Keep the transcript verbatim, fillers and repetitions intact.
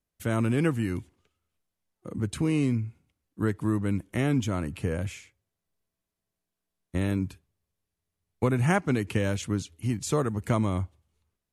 found an interview between Rick Rubin and Johnny Cash. And what had happened to Cash was he'd sort of become a